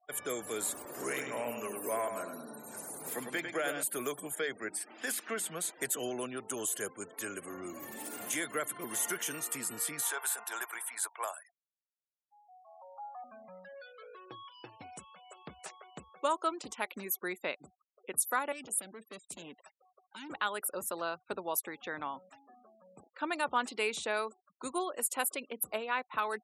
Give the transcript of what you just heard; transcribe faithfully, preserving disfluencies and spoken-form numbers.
Leftovers bring on the ramen. From big brands to local favorites, this Christmas, it's all on your doorstep with Deliveroo. Geographical restrictions, T's and C's, service and delivery fees apply. Welcome to Tech News Briefing. It's Friday, December fifteenth. I'm Alex Osala for The Wall Street Journal. Coming up on today's show, Google is testing its A I-powered